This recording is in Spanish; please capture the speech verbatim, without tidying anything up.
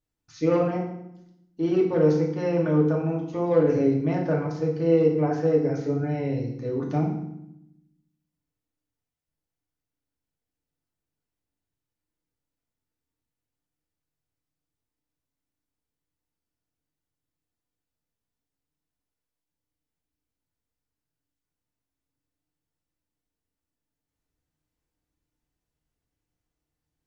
acciones, y por eso es que me gusta mucho el heavy metal. No sé qué clase de canciones te gustan.